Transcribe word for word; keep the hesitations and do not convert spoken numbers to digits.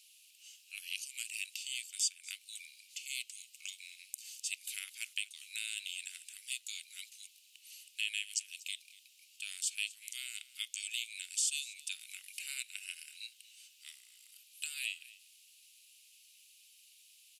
ไหลเข้ามาแทนที่กระแสน้ำอุ่นที่ถูกลมสินค้าพัดไปก่อนหน้านี้นะทำให้เกิดน้ำผุดในในภาษาอังกฤษจะใช้คำว่า upwelling นะซึ่งจะนำธาตุอาหารได้